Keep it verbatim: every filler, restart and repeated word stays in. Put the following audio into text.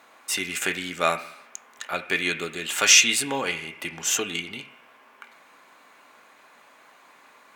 si riferiva al periodo del fascismo e di Mussolini.